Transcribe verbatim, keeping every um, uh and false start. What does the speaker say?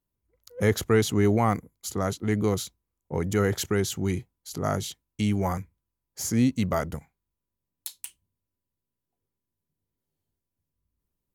Expressway one slash Lagos or Joy Expressway slash E one sí Ìbàdàn.